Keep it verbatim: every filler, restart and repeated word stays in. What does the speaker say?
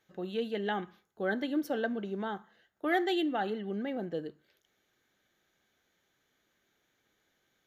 பொய்யை எல்லாம் குழந்தையும் சொல்ல முடியுமா? குழந்தையின் வாயில் உண்மை வந்தது.